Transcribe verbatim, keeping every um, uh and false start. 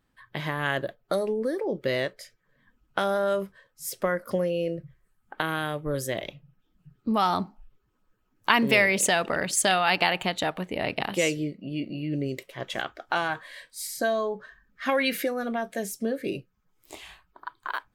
I had a little bit of sparkling uh, rosé. Well, I'm very yeah. sober, so I got to catch up with you, I guess. Yeah, you, you, you need to catch up. Uh, so how are you feeling about this movie?